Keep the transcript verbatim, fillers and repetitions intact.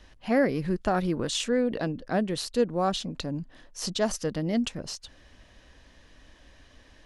Harry, who thought he was shrewd and understood Washington, suggested an interest.